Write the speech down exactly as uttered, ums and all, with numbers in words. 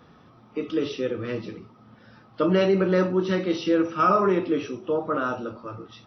એટલે શેર વહેંચણી. તમને એની બદલે એમ પૂછાય કે શેર ફાળવણી એટલે શું, તો પણ આ જ લખવાનું છે.